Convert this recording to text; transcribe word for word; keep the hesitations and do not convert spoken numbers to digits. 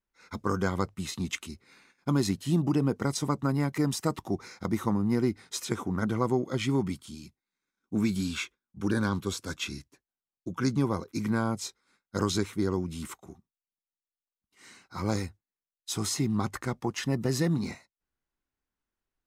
a prodávat písničky. A mezi tím budeme pracovat na nějakém statku, abychom měli střechu nad hlavou a živobytí. Uvidíš, bude nám to stačit, uklidňoval Ignác rozechvělou dívku. Ale co si matka počne beze mě?